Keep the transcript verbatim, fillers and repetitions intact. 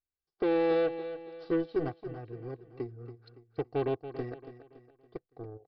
と通じなくなるよっていうところって結構